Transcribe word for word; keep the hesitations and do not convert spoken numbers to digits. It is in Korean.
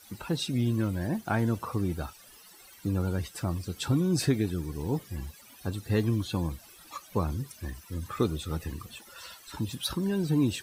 팔십이 년에 I Know Korea다. 이 노래가 히트하면서 전 세계적으로 아주 대중성을 확보한 그런 프로듀서가 된 거죠. 삼십삼 년생이시고